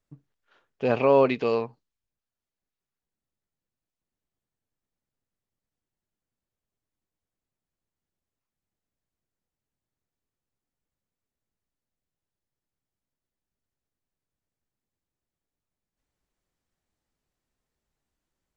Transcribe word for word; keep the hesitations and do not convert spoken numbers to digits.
terror y todo.